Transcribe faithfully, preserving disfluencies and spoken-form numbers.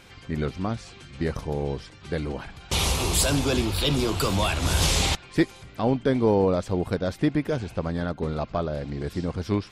ni los más viejos del lugar. Usando el ingenio como arma. Sí, aún tengo las agujetas típicas. Esta mañana con la pala de mi vecino Jesús